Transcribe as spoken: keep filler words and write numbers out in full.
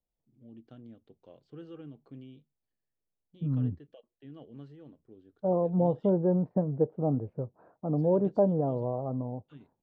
モーリタニアとか、それぞれの国に行かれてたっていうのは同じようなプロジェクトで、あ、もうそれ全然別なんですよ。あの、モーリタニアは、あの、はい、